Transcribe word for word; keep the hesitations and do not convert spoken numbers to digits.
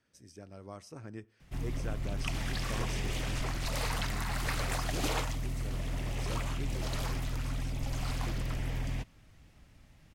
İzleyenler varsa hani Excel dersinde